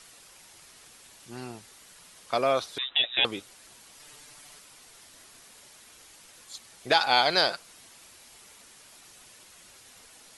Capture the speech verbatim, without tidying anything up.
امم خلاص يلا. لا انا